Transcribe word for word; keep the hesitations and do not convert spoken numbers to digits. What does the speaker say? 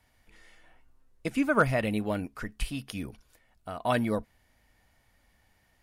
If you've ever had anyone critique you uh, on your